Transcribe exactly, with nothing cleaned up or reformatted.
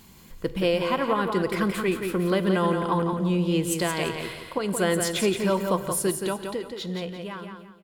The pair had arrived in the country from Lebanon on New Year's Day. Queensland's Chief Health Officer, Doctor Jeanette Young.